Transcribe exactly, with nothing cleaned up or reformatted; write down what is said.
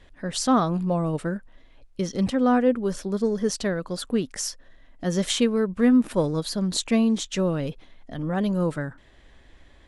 Her song, moreover, is interlarded with little hysterical squeaks, as if she were brimful of some strange joy and running over.